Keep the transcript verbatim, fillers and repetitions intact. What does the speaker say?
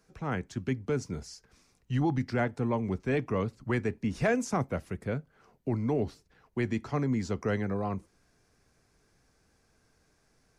apply to big business. You will be dragged along with their growth, whether it be here in South Africa or north, where the economies are growing at around